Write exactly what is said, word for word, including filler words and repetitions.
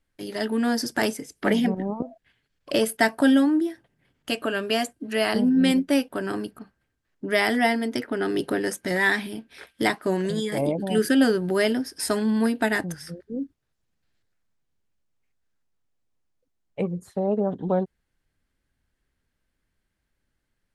ir a alguno de esos países. Por ejemplo, Ujú, está Colombia, que Colombia es ujú. realmente económico, real, realmente económico. El hospedaje, la ¿En comida, serio? incluso los vuelos son muy baratos. Ujú. ¿En serio? Bueno.